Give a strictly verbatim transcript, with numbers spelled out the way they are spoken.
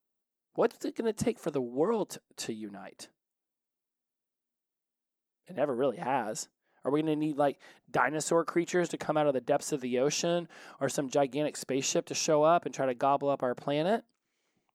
What's it going to take for the world to unite? It never really has. Are we going to need like dinosaur creatures to come out of the depths of the ocean or some gigantic spaceship to show up and try to gobble up our planet?